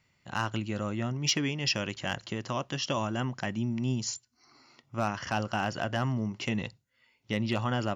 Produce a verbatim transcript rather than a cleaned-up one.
عقلگرایان میشه به این اشاره کرد که اعتقاد داشته عالم قدیم نیست و خلق از عدم ممکنه، یعنی جهان از